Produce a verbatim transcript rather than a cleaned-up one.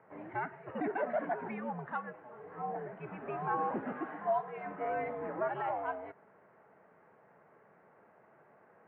ฟิวมันเข้าเลยกินที่ตีมาฟ้องเองเลยว่าอะไร